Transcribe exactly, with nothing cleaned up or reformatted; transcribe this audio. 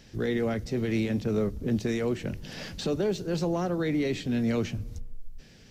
radioactivity into the into the ocean. So there's there's a lot of radiation in the ocean.